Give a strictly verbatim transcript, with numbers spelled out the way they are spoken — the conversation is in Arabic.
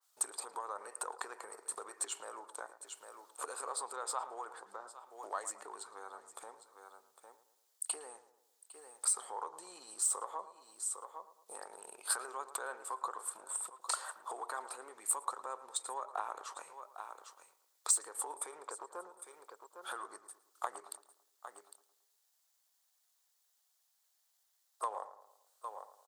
اللي بتحب واحد على النت او كده كانت تبقى بنت شمال وبتاع شمال في الاخر اصلا طلع صاحبه هو اللي بيحبها وعايز يتجوزها فعلا، فاهم فاهم كده كده. بس الحوارات دي الصراحه الصراحه يعني خلي الواحد فعلا يفكر في هو كأحمد حلمي بيفكر بقى بمستوى اعلى شويه اعلى شويه بس كان فيلم كتوتال فيلم كتوتال حلو جدا، عجبني عجبني طبعا طبعا.